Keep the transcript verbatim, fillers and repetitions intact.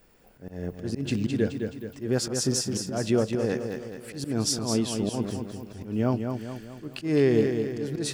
É, o presidente Lira teve essa sensibilidade, eu até fiz menção a isso ontem na reunião, porque